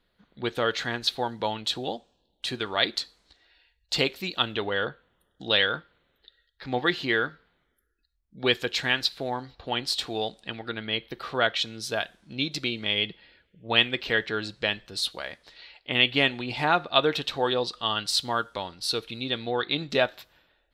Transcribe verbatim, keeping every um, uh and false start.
with our transform bone tool to the right, take the underwear layer, come over here with the transform points tool, and we're going to make the corrections that need to be made when the character is bent this way. And again, we have other tutorials on SmartBones, so if you need a more in-depth